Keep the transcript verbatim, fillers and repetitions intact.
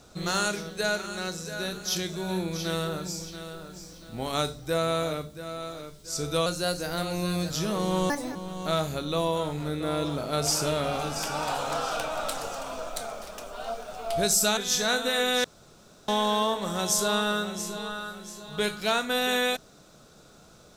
مرگ در نزد چگونه است مؤدب صدا زد عمو جان احلا من الاساس پسر شده امام حسن به غم